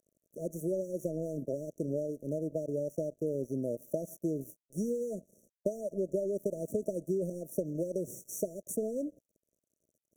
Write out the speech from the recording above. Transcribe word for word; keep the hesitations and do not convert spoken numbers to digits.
I just realized I'm wearing black and white, and everybody else out there is in their festive gear, but we'll go with it. I think I do have some reddish socks on.